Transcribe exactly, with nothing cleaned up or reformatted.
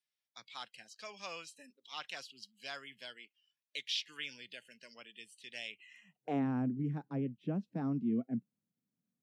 a podcast co-host, and the podcast was very, very extremely different than what it is today. And we ha- I had just found you, and